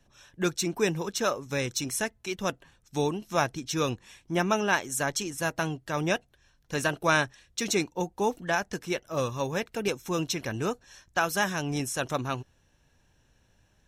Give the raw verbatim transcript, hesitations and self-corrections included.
được chính quyền hỗ trợ về chính sách, kỹ thuật, vốn và thị trường nhằm mang lại giá trị gia tăng cao nhất. Thời gian qua, chương trình ô cốp đã thực hiện ở hầu hết các địa phương trên cả nước, tạo ra hàng nghìn sản phẩm hàng